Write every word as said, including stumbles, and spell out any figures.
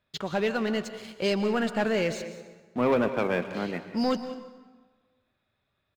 Javier Domenech, eh, muy buenas tardes. Muy buenas tardes, Noelia. Muy...